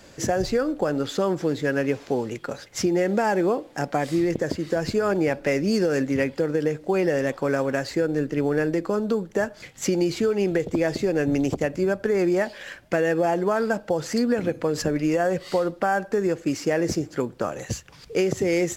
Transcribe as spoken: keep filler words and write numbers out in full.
Sanción cuando son funcionarios públicos. Sin embargo, a partir de esta situación y a pedido del director de la escuela, de la colaboración del Tribunal de Conducta, se inició una investigación administrativa previa para evaluar las posibles responsabilidades por parte de oficiales instructores. Ese es